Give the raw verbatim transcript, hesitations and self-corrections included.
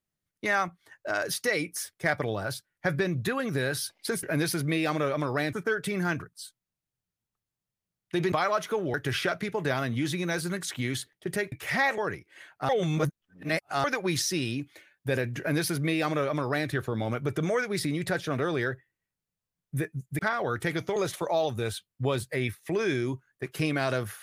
Yeah, uh, states, capital S, have been doing this since, and this is me, I'm gonna I'm gonna rant the thirteen hundreds. They've been biological war to shut people down and using it as an excuse to take category. Um, but the more that we see that, a, and this is me, I'm gonna I'm gonna rant here for a moment. But the more that we see, and you touched on it earlier, the, the power, take authority list for all of this was a flu that came out of